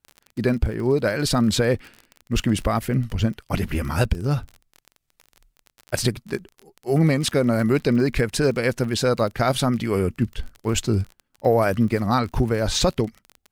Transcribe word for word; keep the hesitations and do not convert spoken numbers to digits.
i den periode, der alle sammen sagde, nu skal vi spare femten procent, og det bliver meget bedre. Altså, det, det, unge mennesker, når jeg mødte dem nede i cafeteriet bagefter, vi sad og drak kaffe sammen, de var jo dybt rystede over, at en general kunne være så dum